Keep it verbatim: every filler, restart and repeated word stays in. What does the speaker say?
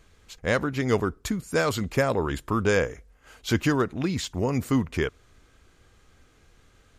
averaging over two thousand calories per day. Secure at least one food kit.